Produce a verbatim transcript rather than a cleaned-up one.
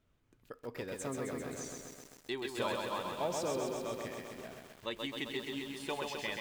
Okay, that okay, sounds like a nice. It was so fun. Also, okay. Yeah. Like, like you could, you, you so much chance